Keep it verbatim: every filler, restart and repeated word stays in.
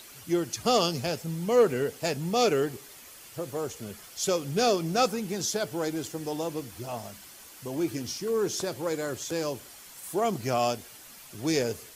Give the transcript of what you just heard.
Your tongue hath murder, had muttered perverseness. So no, nothing can separate us from the love of God. But we can sure separate ourselves from God with